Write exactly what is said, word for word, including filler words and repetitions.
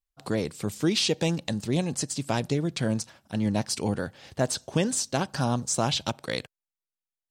Upgrade for free shipping and three sixty-five day returns on your next order. That's quince.com slash upgrade.